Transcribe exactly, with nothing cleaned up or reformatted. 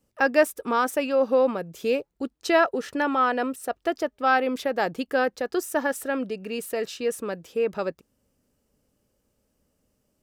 अगस्त मासयोः मध्ये उच्च उष्णमानं सप्तचत्वारिंशदधिक चतुस्सहस्रं डिग्री सेल्सियस् मध्ये भवति।